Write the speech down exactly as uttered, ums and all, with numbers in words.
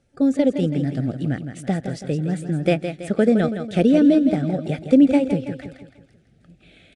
コンサルティングなども今スタートしていますので、そこでのキャリア面談をやってみたいという方、